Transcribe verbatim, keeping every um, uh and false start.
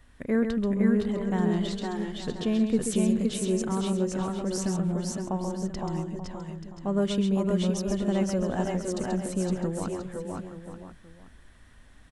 Her irritable mood had vanished, but Jane could see that she was on the lookout for someone all the time, although she made the most pathetic little efforts to conceal her want.